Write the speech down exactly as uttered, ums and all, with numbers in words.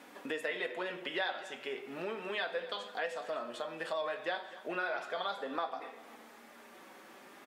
desde ahí le pueden pillar, así que muy muy atentos a esa zona. Nos han dejado ver ya una de las cámaras del mapa.